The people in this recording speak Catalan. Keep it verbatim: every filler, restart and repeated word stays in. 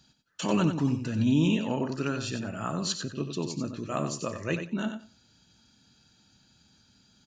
Solen contenir ordres generals que tots els naturals del regne